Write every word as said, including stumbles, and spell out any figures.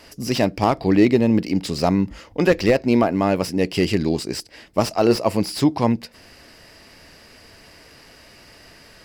sich ein paar Kolleginnen mit ihm zusammen und erklärten ihm einmal, was in der Kirche los ist, was alles auf uns zukommt.